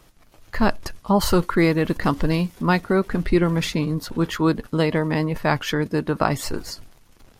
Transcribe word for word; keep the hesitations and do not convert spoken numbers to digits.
Kutt also created a company, Micro Computer Machines, which would later manufacture the devices.